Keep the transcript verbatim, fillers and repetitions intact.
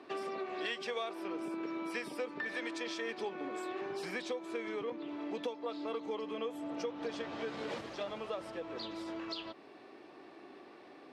İyi ki varsınız. Siz sırf bizim için şehit oldunuz. Sizi çok seviyorum. Bu toprakları korudunuz. Çok teşekkür ediyoruz canımız askerlerimiz.